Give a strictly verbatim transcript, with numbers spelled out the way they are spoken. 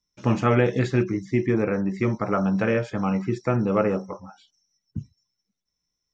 responsable es el principio de rendición parlamentaria se manifiestan de varias formas.